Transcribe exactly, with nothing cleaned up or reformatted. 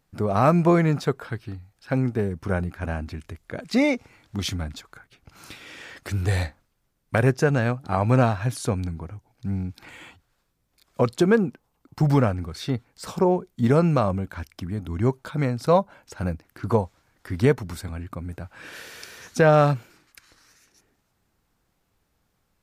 또 안 보이는 척하기, 상대의 불안이 가라앉을 때까지 무심한 척하기. 근데 말했잖아요. 아무나 할 수 없는 거라고. 음, 어쩌면 부부라는 것이 서로 이런 마음을 갖기 위해 노력하면서 사는 그거, 그게 부부 생활일 겁니다. 자,